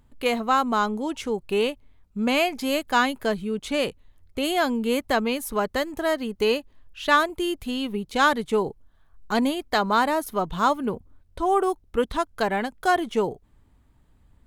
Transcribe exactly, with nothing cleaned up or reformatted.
કહેવા માંગુ છું કે, મેં જે કાંઈ કહ્યું છે, તે અંગે તમે સ્વતંત્ર રીતે શાંતિથી વિચારજો, અને તમારા સ્વભાવનું થોડુંક પૃથક્કરણ કરજો.